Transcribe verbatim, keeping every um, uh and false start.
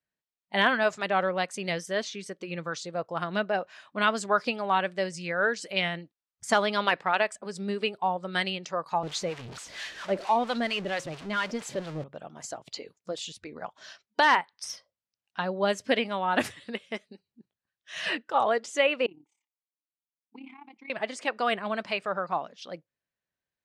And I don't know if my daughter Lexi knows this. She's at the University of Oklahoma. But when I was working a lot of those years and selling all my products, I was moving all the money into our college savings, like all the money that I was making. Now, I did spend a little bit on myself too. Let's just be real. But I was putting a lot of it in college savings. We have a dream. I just kept going. I want to pay for her college. Like,